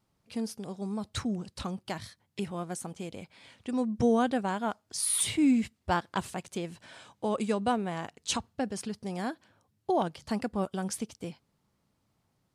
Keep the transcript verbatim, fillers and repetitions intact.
kunsten å romme to tanker i hodet samtidig. Du må både være supereffektiv og jobbe med kjappe beslutninger, og tenke på langsiktig